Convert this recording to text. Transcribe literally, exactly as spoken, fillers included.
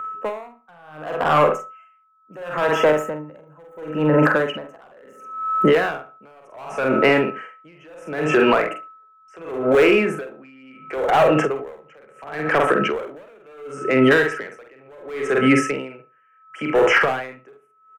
people um, about their hardships and, and hopefully being an encouragement to others. Yeah, no, that's awesome. And you just mentioned like some of the ways that we go out into the world and try to find comfort and joy. What are those in your experience? Like, in what ways have you seen people try and